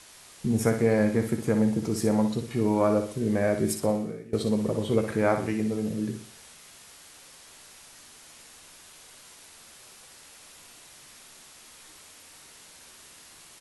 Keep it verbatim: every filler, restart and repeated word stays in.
Mi sa che, che effettivamente tu sia molto più adatto di me a rispondere. Io sono bravo solo a crearli gli indovinelli.